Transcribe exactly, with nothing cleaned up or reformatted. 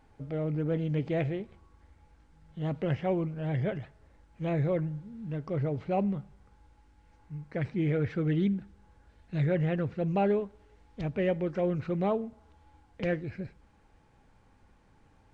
Per on venim aquí, la plaça on la zona de cosa ho flam, casi soverim, la zona no flam malo, e après a botar un somau, e